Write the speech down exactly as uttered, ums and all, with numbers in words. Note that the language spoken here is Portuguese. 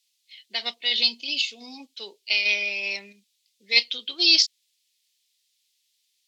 Dava pra gente ir junto, eh, ver tudo isso.